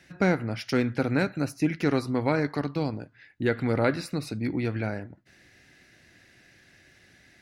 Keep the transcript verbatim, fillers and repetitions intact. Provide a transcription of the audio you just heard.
Не певна, що інтернет настільки розмиває кордони, як ми радісно собі уявляємо.